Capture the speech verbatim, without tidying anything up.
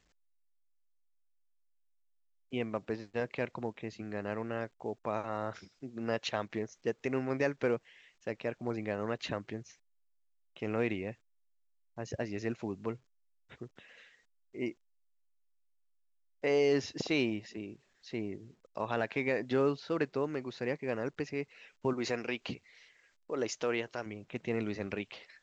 Y Mbappé se va a quedar como que sin ganar una Copa, una Champions. Ya tiene un Mundial, pero se va a quedar como sin ganar una Champions. ¿Quién lo diría? Así, así es el fútbol. Y es, sí, sí, sí. Ojalá que ga- yo sobre todo me gustaría que ganara el P S G por Luis Enrique, por la historia también que tiene Luis Enrique.